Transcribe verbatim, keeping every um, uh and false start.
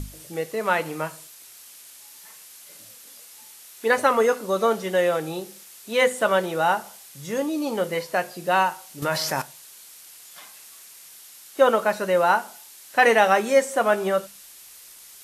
進めてまいります。皆さんもよくご存知のように、イエス様にはじゅうににんの弟子たちがいました。今日の箇所では、彼らがイエス様によって